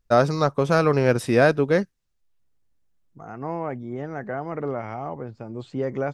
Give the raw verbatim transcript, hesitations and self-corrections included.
Estaba haciendo unas cosas de la universidad, ¿y tú qué? Mano, aquí en la cama, relajado, pensando si a clase.